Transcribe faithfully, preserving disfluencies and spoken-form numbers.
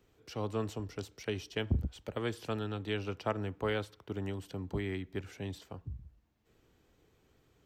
przechodzącą przez przejście. Z prawej strony nadjeżdża czarny pojazd, który nie ustępuje jej pierwszeństwa.